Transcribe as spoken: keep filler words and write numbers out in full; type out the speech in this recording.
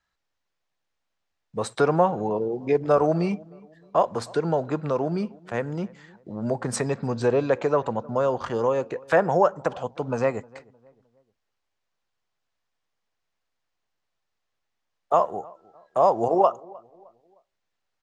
بسطرمه وجبنه رومي. اه بسطرمه وجبنه رومي فاهمني. وممكن سنه موتزاريلا كده وطماطمايه وخيرايه كده فاهم، هو انت بتحطه بمزاجك. اه و... اه وهو